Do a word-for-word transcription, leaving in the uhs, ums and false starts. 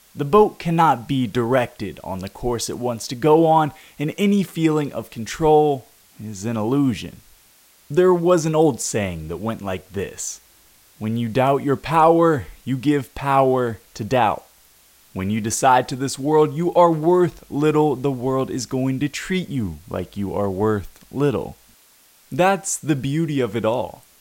The boat cannot be directed on the course it wants to go on, and any feeling of control is an illusion. There was an old saying that went like this: when you doubt your power, you give power to doubt. When you decide to this world you are worth little, the world is going to treat you like you are worth little. That's the beauty of it all.